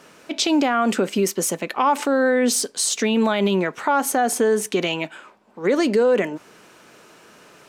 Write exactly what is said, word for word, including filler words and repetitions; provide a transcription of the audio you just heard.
Pitching down to a few specific offers, streamlining your processes, getting really good and